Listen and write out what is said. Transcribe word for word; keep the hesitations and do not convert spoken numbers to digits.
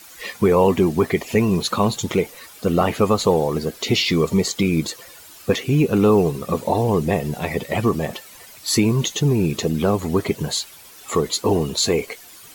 We all do wicked things constantly. The life of us all is a tissue of misdeeds. But he alone, of all men I had ever met, seemed to me to love wickedness for its own sake.